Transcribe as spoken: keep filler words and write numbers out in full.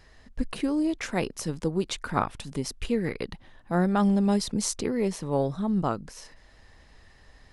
Peculiar traits of the witchcraft of this period are among the most mysterious of all humbugs.